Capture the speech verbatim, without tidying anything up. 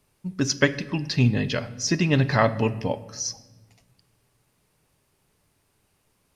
Bespectacled teenager sitting in a cardboard box.